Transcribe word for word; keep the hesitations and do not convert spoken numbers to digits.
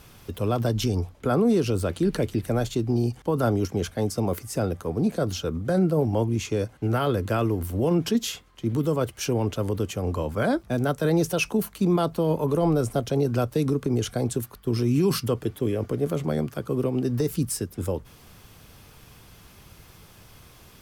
To lada dzień. Planuję, że za kilka, kilkanaście dni podam już mieszkańcom oficjalny komunikat, że będą mogli się na legalu włączyć, czyli budować przyłącza wodociągowe. Na terenie Staszkówki ma to ogromne znaczenie dla tej grupy mieszkańców, którzy już dopytują, ponieważ mają tak ogromny deficyt wody.